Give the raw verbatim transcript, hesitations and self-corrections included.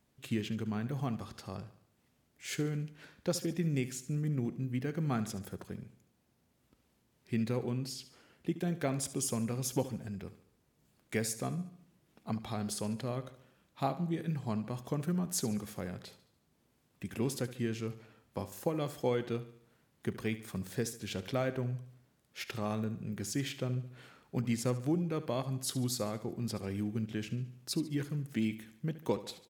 Kirchengemeinde Hornbachtal. Schön, dass wir die nächsten Minuten wieder gemeinsam verbringen. Hinter uns liegt ein ganz besonderes Wochenende. Gestern, am Palmsonntag, haben wir in Hornbach Konfirmation gefeiert. Die Klosterkirche war voller Freude, geprägt von festlicher Kleidung, strahlenden Gesichtern und dieser wunderbaren Zusage unserer Jugendlichen zu ihrem Weg mit Gott.